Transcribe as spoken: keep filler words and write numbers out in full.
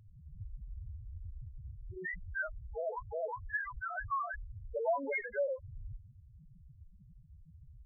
Four, four, down, high, high. It's a long way to go.